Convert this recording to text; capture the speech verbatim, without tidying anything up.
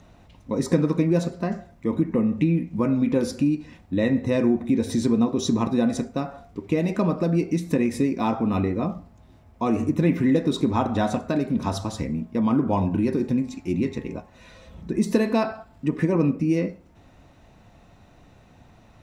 और इसके अंदर तो कहीं भी आ सकता है, क्योंकि इक्कीस मीटर्स की लेंथ है, रोप की रस्सी से बना हो, तो उससे बाहर तो जा नहीं सकता। तो कहने का मतलब ये इस तरह से आर्क बना लेगा और इतना ही फील्ड है तो उसके बाहर जा सकता है, लेकिन खास पास है नहीं, या मान लो बाउंड्री है तो इतनी एरिया चलेगा। तो इस तरह का जो फिगर बनती है